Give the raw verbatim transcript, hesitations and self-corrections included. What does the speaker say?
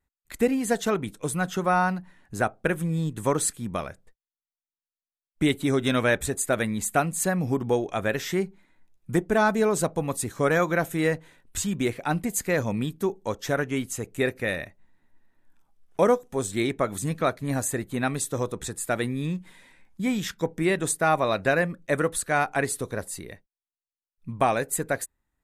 který začal být označován za první dvorský balet. Pětihodinové představení s tancem, hudbou a verši vyprávělo za pomoci choreografie příběh antického mýtu o čarodějce Kirké. O rok později pak vznikla kniha s rytinami z tohoto představení, jejíž kopie dostávala darem evropská aristokracie. Balet se tak